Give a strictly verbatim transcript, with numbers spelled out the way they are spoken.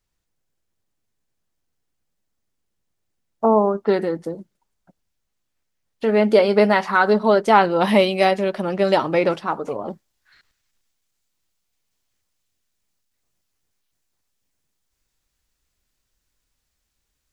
哦，对对对，这边点一杯奶茶，最后的价格还应该就是可能跟两杯都差不多了。